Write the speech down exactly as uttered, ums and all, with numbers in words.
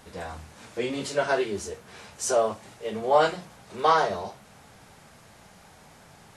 down. But you need to know how to use it. So in one mile,